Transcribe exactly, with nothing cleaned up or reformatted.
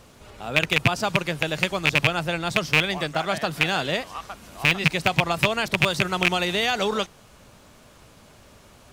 A ver qué pasa, porque en C L G cuando se pueden hacer el Nashor suelen intentarlo hasta el final, ¿eh? Fénix que está por la zona, esto puede ser una muy mala idea. Lourlo